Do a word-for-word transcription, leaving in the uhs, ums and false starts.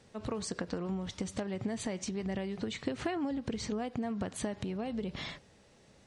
Вопросы, которые вы можете оставлять на сайте ведарадио точка эф эм или присылать нам в WhatsApp и Viber